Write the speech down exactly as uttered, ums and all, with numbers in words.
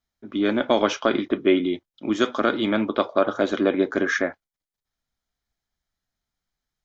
Бияне агачка илтеп бәйли, үзе коры имән ботаклары хәзерләргә керешә.